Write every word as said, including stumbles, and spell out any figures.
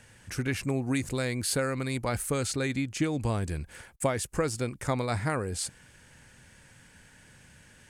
Traditional wreath-laying ceremony by First Lady Jill Biden, Vice President Kamala Harris,